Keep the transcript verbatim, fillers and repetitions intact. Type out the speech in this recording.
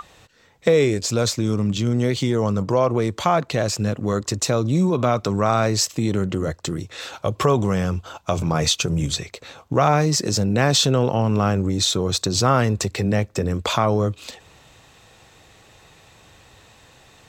Hey, it's Leslie Odom Junior here on the Broadway Podcast Network to tell you about the Rise Theater Directory, a program of Maestro Music. Rise is a national online resource designed to connect and empower